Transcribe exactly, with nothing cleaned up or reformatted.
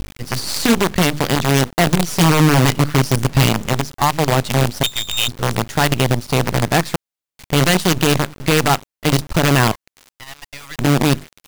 It's a super painful injury, and every single moment increases the pain. It was awful watching him suffer in the hospital. They tried to get him stable to have x-rays. They eventually gave, gave up and just put him out. And we